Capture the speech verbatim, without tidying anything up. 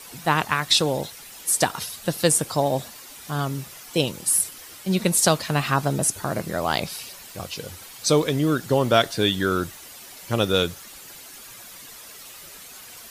that actual stuff, the physical um, things. And you can still kind of have them as part of your life. Gotcha. So, and you were going back to your kind of the